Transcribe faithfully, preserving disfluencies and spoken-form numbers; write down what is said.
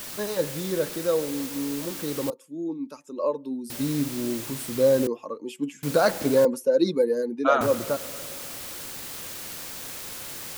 مية كبيرة كده وممكن يبقى مدفون تحت الأرض وزبيب وفول سوداني وحر... مش مش متأكد يعني، بس تقريبا يعني دي الأجواء آه. بتاعته.